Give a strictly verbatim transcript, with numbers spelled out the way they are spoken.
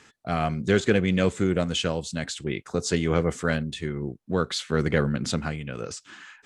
um, there's going to be no food on the shelves next week. Let's say you have a friend who works for the government and somehow you know this.